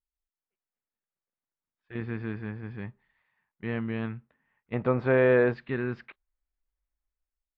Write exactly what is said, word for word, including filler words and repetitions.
Sí, sí, sí, sí, sí, sí. Bien, bien. Entonces, ¿quieres